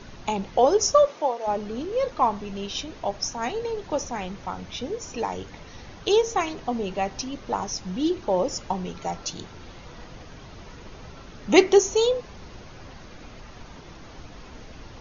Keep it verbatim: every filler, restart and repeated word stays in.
and also for a linear combination of sine and cosine functions like a sine omega t plus b cos omega t. With the same